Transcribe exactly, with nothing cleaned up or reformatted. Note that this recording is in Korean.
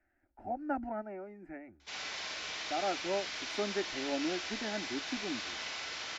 겁나 불안해요 인생. 따라서 직선제 대원을 최대한 놓치든지